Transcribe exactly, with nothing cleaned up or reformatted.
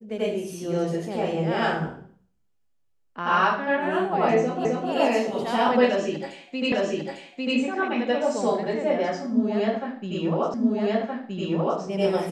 deliciosos que hay allá. Ah, carajo, eso, eso no lo había escuchado. Bueno, sí, pero sí, físicamente los hombres de allá son muy atractivos, muy atractivos. Demasiado.